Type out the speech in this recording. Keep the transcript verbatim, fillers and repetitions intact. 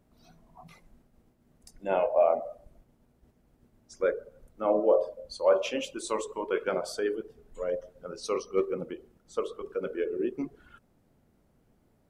Now, uh, it's like, now what? So I changed the source code, I'm gonna save it, right? And the source code gonna be source code gonna be written.